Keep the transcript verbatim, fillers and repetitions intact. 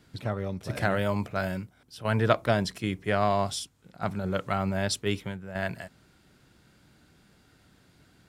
to carry on playing. To carry on playing. So I ended up going to Q P R, having a look around there, speaking with them.